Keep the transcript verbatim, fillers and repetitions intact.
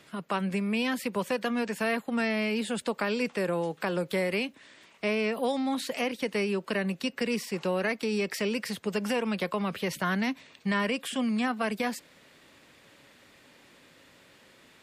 πανδημίας υποθέταμε ότι θα έχουμε ίσως το καλύτερο καλοκαίρι. Ε, όμως έρχεται η ουκρανική κρίση τώρα και οι εξελίξεις που δεν ξέρουμε και ακόμα ποιες θα είναι να ρίξουν μια βαριά